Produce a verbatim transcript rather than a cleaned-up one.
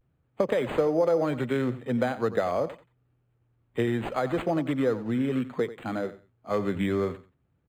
Okay, so what I wanted to do in that regard is I just want to give you a really quick kind of overview of